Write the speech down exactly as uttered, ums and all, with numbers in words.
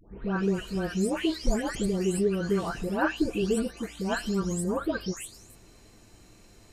Таблетная внешность – моя я любила до операции и вывести связь между носом и